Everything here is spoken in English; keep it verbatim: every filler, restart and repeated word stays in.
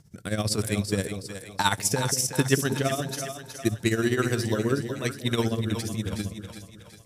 I also think that access to different jobs, the barrier has lowered. Like, you no longer just need to